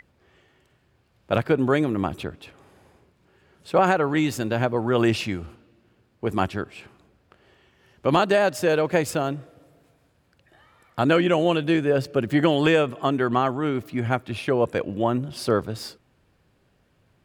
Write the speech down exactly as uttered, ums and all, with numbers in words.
But I couldn't bring them to my church. So I had a reason to have a real issue with my church. But my dad said, okay, son, I know you don't want to do this, but if you're going to live under my roof, you have to show up at one service.